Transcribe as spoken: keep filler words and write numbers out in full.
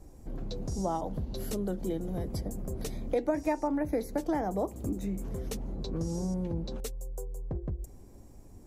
Wow, সুন্দর clean হয়েছে। এরপর কি আপু আমরা ফেস প্যাক লাগাবো? জি।